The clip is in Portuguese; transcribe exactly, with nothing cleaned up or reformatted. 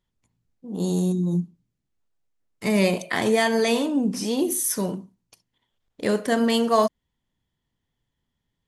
E é, aí além disso, eu também gosto.